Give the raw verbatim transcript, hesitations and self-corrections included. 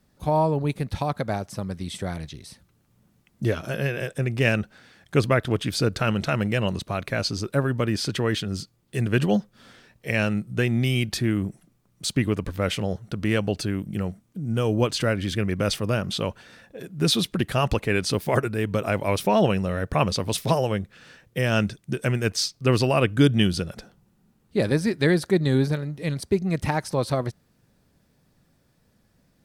call and we can talk about some of these strategies. Yeah. And, and again, it goes back to what you've said time and time again on this podcast, is that everybody's situation is individual and they need to speak with a professional to be able to, you know, know what strategy is going to be best for them. So this was pretty complicated so far today, but I, I was following, Larry. I promise I was following. And I mean, it's, there was a lot of good news in it. Yeah, there's, there is good news. And, and speaking of tax loss harvest,